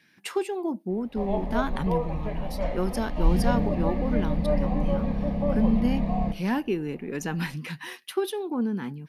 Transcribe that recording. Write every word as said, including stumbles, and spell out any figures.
초중고 모두 다 남녀 공학을 나왔어요. 여자 여자고 여고를 나온 적이 없대요. 근데 대학에 의외로 여자만 그러니까 초중고는 아니었고